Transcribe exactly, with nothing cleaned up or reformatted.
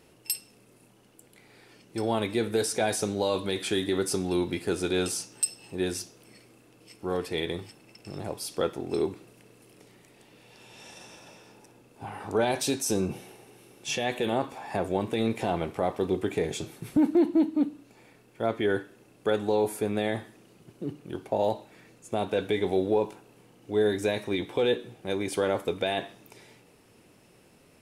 You'll want to give this guy some love. Make sure you give it some lube because it is it is rotating. And it helps spread the lube. Ratchets and shacking up have one thing in common: proper lubrication. Drop your bread loaf in there, your pawl. It's not that big of a whoop where exactly you put it, at least right off the bat.